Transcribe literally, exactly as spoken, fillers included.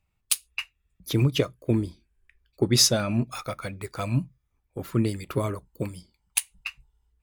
Kimu kya kkumi kubisaamu akakadde kamu ofuna emitwalo kkumi.